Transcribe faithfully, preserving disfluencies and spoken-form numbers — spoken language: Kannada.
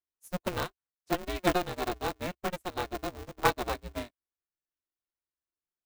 ಸುಗುಣ ಚಂಡೀಗಢ ನಗರದ ಬೇರ್ಪಡಿಸಲಾಗದ ಒಂದು ಭಾಗವಾಗಿದೆ.